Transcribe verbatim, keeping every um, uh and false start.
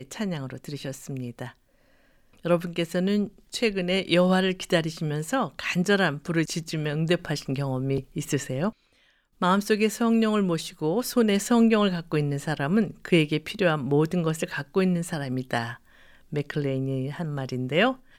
찬양으로 들으셨습니다. 여러분께서는 최근에 여호와를 기다리시면서 간절한 부르짖으며 응답하신 경험이 있으세요? 마음속에 성령을 모시고 손에 성경을 갖고 있는 사람은 그에게 필요한 모든 것을 갖고 있는 사람이다. 맥클레인이 한 말인데요.